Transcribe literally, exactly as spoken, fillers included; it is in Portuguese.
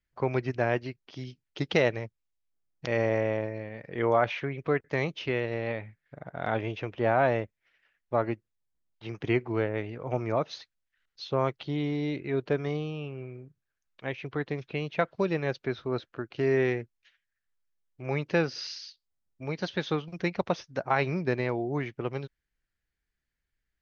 comodidade que, que quer, né? É, eu acho importante é, a gente ampliar é, vaga de emprego, é, home office, só que eu também acho importante que a gente acolha, né, as pessoas, porque muitas, muitas pessoas não têm capacidade ainda, né, hoje, pelo menos